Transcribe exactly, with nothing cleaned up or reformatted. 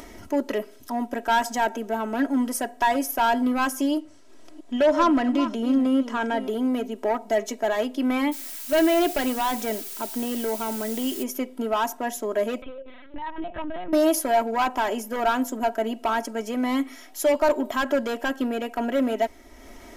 पुत्र ओम प्रकाश, जाति ब्राह्मण, उम्र सत्ताईस साल, निवासी लोहा मंडी डीन ने थाना डींग में रिपोर्ट दर्ज कराई कि मैं व मेरे परिवारजन अपने लोहा मंडी स्थित निवास पर सो रहे थे। मैं अपने कमरे में सोया हुआ था। इस दौरान सुबह करीब पाँच बजे मैं सोकर उठा तो देखा कि मेरे कमरे में